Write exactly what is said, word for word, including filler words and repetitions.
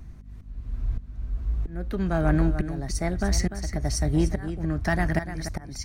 No tombaven un pi a la selva sense que de seguida ho notara a gran distància.